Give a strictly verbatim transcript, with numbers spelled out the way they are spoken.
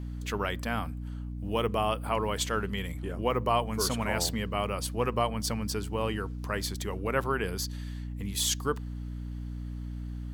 to write down. What about how do I start a meeting? Yeah. What about when First someone call. asks me about us? What about when someone says, well, your price is too high? Whatever it is, and you script